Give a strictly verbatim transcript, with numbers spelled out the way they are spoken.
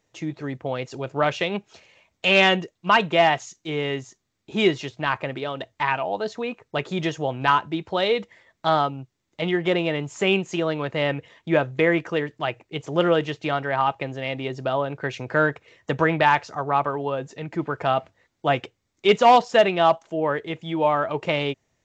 two, three points with rushing. And my guess is he is just not going to be owned at all this week. Like, he just will not be played. Um, and you're getting an insane ceiling with him. You have very clear, like, it's literally just DeAndre Hopkins and Andy Isabella and Christian Kirk. The bringbacks are Robert Woods and Cooper Kupp. Like, it's all setting up for if you are okay